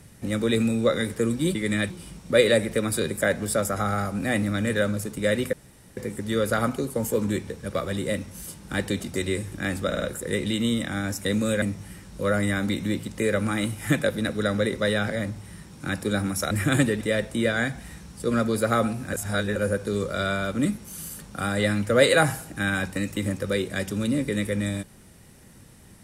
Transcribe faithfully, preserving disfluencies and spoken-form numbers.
yang boleh membuatkan kita rugi, kena baiklah kita masuk dekat bursa saham kan, yang mana dalam masa tiga hari kita jual saham tu confirm duit dapat balik kan. Ha, tu cerita dia. Ha, sebab lately ni uh, scammer kan, orang yang ambil duit kita ramai tapi nak pulang balik payah kan. Ha, itulah masalah. Jadi hati-hati lah eh. So menabur saham salah satu uh, apa ni uh, yang terbaik lah, uh, alternatif yang terbaik. Uh, cumanya kena kena